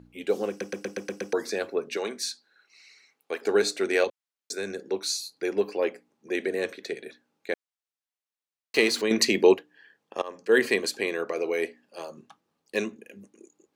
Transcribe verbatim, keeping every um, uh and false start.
You don't want to, for example, at joints, like the wrist or the elbow, then it looks, they look like they've been amputated. Okay. Case, Wayne Thiebaud, um, very famous painter, by the way, um, and